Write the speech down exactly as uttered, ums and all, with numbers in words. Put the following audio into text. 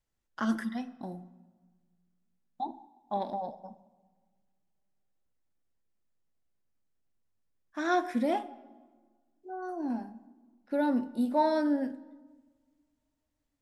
아, 그래? 어. 어? 어, 어, 어. 아, 그래? 음. 그럼 이건